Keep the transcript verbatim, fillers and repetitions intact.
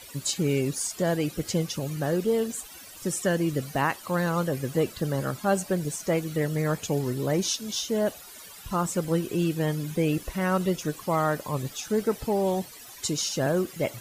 to study potential motives, to study the background of the victim and her husband, the state of their marital relationship, possibly even the poundage required on the trigger pull to show that